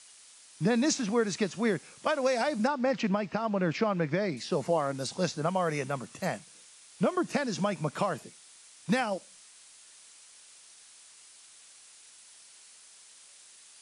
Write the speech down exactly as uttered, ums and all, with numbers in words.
Then this is where this gets weird. By the way, I have not mentioned Mike Tomlin or Sean McVay so far on this list, and I'm already at number ten. Number ten is Mike McCarthy. Now,